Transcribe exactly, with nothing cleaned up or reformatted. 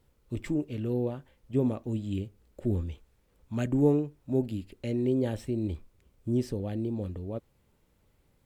ochung' e lowa joma oyie kuome. Maduong' mogik en ni nyasi ni nyisowa ni mondo wa